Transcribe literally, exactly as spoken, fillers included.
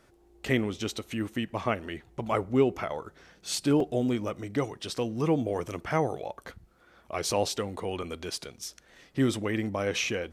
Kane was just a few feet behind me, but my willpower still only let me go at just a little more than a power walk. I saw Stone Cold in the distance. He was waiting by a shed,